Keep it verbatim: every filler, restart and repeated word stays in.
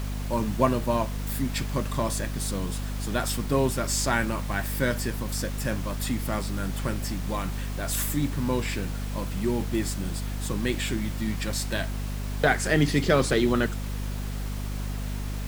on one of our future podcast episodes. So that's for those that sign up by thirtieth of September two thousand twenty-one. That's free promotion of your business, so make sure you do just that. Jax, anything else that you want to